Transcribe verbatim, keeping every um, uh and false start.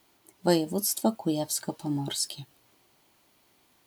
Województwo kujawsko-pomorskie.